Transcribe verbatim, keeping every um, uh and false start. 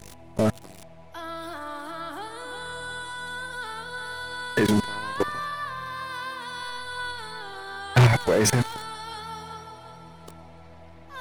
Bye. Es un... Ah, puede ser.